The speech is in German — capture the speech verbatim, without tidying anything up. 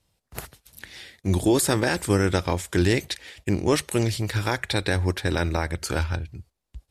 Großer Wert wurde darauf gelegt, den ursprünglichen Charakter der Hotellanlage zu erhalten.